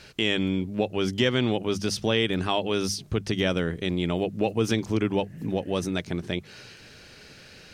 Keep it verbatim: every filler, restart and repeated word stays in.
in what was given, what was displayed, and how it was put together, and you know what what was included, what what wasn't, that kind of thing.